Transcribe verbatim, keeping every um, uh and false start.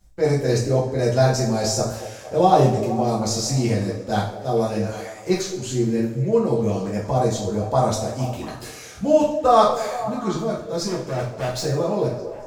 perinteisesti oppineet länsimaissa ja laajemminkin maailmassa siihen, että tällainen eksklusiivinen monogaaminen parisuhde on parasta ikinä. Mutta nykyisin vaikuttaa siltä, että se ei ole ollenkaan